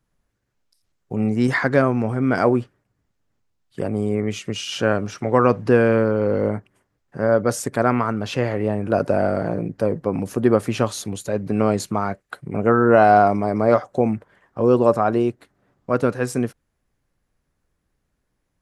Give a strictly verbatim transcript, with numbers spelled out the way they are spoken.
وان دي حاجة مهمة قوي. يعني مش مش مش مجرد آه، آه، بس كلام عن مشاعر يعني. لا، ده انت يبقى المفروض يبقى في شخص مستعد ان هو يسمعك من غير آه، ما ما يحكم او يضغط عليك وقت ما تحس ان